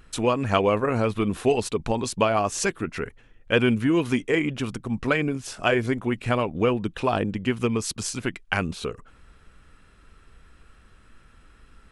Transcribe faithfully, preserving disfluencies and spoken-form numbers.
This one, however, has been forced upon us by our secretary, and in view of the age of the complainants, I think we cannot well decline to give them a specific answer.